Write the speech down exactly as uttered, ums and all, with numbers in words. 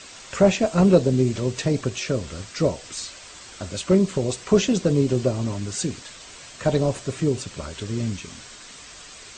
Pressure under the needle tapered shoulder drops, and the spring force pushes the needle down on the seat, cutting off the fuel supply to the engine.